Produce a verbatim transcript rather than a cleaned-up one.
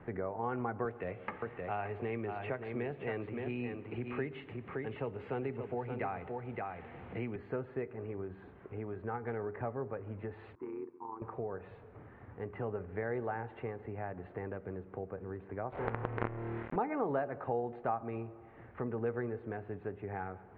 ago on my birthday. birthday. Uh, his name is uh, Chuck Smith, is Chuck and, Smith he, and he he preached he preached until the Sunday before the Sunday he died. Before he died, he was so sick and he was he was not going to recover, but he just stayed on course until the very last chance he had to stand up in his pulpit and reach the gospel. Am I going to let a cold stop me from delivering this message that you have?